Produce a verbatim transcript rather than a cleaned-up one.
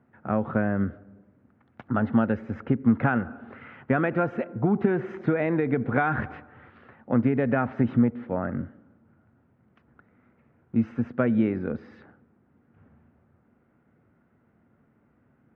auch ähm, manchmal, dass das kippen kann. Wir haben etwas Gutes zu Ende gebracht und jeder darf sich mitfreuen. Wie ist es bei Jesus?